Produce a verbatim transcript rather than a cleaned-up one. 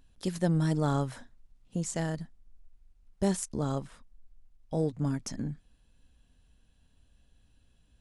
"Give them my love," he said. "Best love, old Martin."